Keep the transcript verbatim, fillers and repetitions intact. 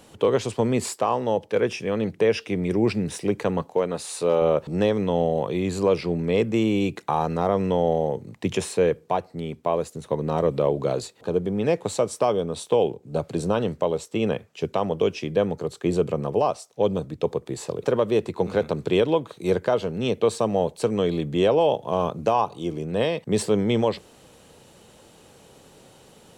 toga što smo mi stalno opterećeni onim teškim i ružnim slikama koje nas dnevno izlažu mediji, a naravno tiče se patnji palestinskog naroda u Gazi. Kada bi mi neko sad stavio na stol da priznanjem Palestine će tamo doći i demokratsko izabrana vlast, odmah bi to potpisali. Treba vidjeti konkretan prijedlog, jer kažem, nije to samo crno ili bijelo, da ili ne. Mislim, mi možemo